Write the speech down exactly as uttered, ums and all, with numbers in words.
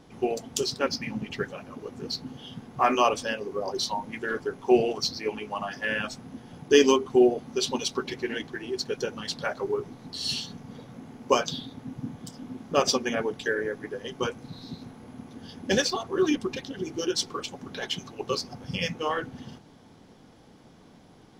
Cool. This, that's the only trick I know with this. I'm not a fan of the Rally Song either. They're cool. This is the only one I have. They look cool. This one is particularly pretty. It's got that nice pack of wood. But not something I would carry every day. But and it's not really particularly good as a personal protection tool. It doesn't have a hand guard.